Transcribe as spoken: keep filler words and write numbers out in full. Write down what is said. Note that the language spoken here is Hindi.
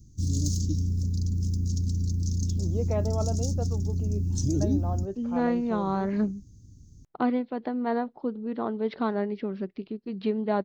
ये कहने वाला नहीं था तुमको कि नहीं नॉनवेज खाना ही नहीं छोड़ दो। यार, अरे पता है, मैं ना खुद भी नॉनवेज खाना नहीं छोड़ सकती क्योंकि जिम जा